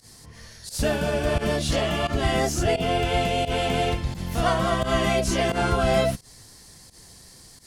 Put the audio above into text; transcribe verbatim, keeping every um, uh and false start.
Search endlessly, find till we